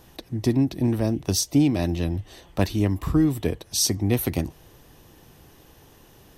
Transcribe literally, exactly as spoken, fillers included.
didn't invent the steam engine, but he improved it significantly.